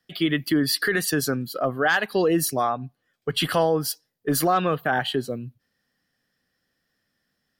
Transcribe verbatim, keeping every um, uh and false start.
dedicated to his criticisms of radical Islam, which he calls Islamofascism.